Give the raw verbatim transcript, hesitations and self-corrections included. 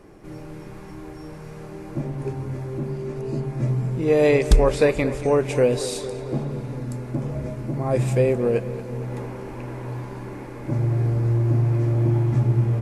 Yay, Forsaken Fortress. My favorite.